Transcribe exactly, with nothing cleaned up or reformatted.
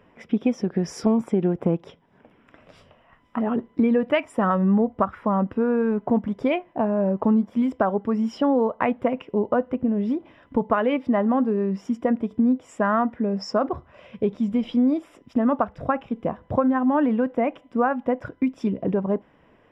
expliquer ce que sont ces low-tech? Alors, les low-tech, c'est un mot parfois un peu compliqué euh, qu'on utilise par opposition au high-tech, aux hautes technologies, pour parler finalement de systèmes techniques simples, sobres, et qui se définissent finalement par trois critères. Premièrement, les low-tech doivent être utiles. Elles doivent